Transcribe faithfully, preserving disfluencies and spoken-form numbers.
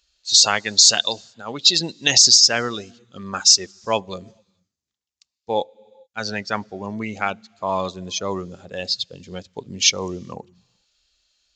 to sag and settle now, which isn't necessarily a massive problem. But as an example, when we had cars in the showroom that had air suspension, we had to put them in showroom mode.